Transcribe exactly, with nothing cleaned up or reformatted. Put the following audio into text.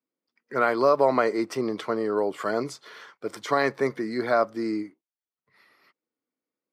and I love all my eighteen and twenty year old friends, but to try and think that you have the